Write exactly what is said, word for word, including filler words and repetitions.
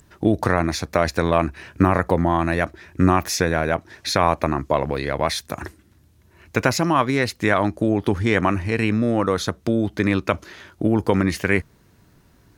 Ukrainassa taistellaan narkomaaneja, natseja ja saatananpalvojia vastaan. Tätä samaa viestiä on kuultu hieman eri muodoissa Putinilta. Ulkoministeri